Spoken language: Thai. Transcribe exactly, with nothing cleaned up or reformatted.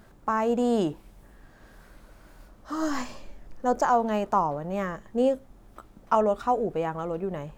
ไปดิเฮ้ยเราจะเอาไงต่อวะเนี่ยนี่เอารถเข้าอู่ไปยังแล้วรถอยู่ไหน